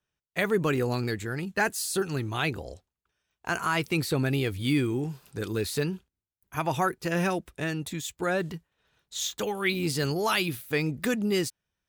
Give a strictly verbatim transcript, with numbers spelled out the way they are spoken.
everybody along their journey. That's certainly my goal. And I think so many of you that listen have a heart to help and to spread stories and life and goodness.